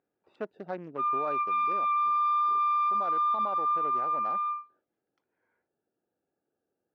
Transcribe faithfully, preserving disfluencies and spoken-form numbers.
티셔츠 사 입는 걸 좋아했었는데요. 그 포마를 파마로 패러디하거나